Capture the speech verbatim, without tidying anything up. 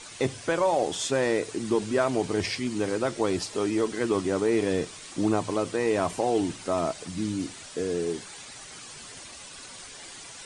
E però, se dobbiamo prescindere da questo, io credo che avere una platea folta di eh,